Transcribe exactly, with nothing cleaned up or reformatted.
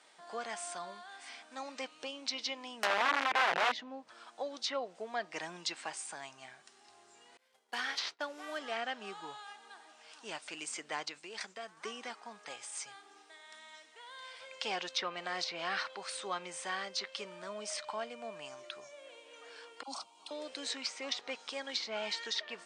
coração não depende de nenhum heroísmo ou de alguma grande façanha. Basta um olhar amigo e a felicidade verdadeira acontece. Quero te homenagear por sua amizade que não escolhe momento, por todos os seus pequenos gestos que